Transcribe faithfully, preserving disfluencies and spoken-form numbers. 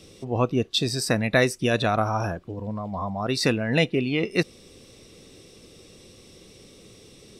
बहुत ही अच्छे से सैनिटाइज किया जा रहा है। कोरोना महामारी से लड़ने के लिए इस